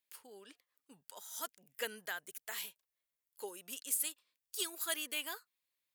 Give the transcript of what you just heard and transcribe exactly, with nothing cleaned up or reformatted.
پھول بہت گندا دکھتا ہے۔ کوئی بھی اسے کیوں خریدے گا؟